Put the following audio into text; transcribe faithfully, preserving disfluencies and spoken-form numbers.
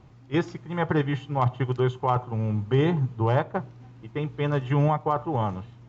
Esse crime é previsto no artigo duzentos e quarenta e um B do E C A e tem pena de um a quatro anos.